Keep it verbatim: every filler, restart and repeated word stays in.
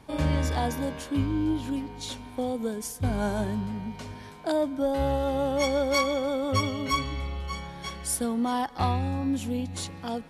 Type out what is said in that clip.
As the trees reach for the sun above, so my arms reach out